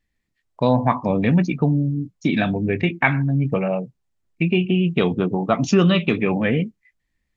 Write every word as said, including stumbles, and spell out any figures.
Cô hoặc là nếu mà chị không, chị là một người thích ăn như kiểu là cái cái cái kiểu kiểu, kiểu gặm xương ấy, kiểu kiểu ấy,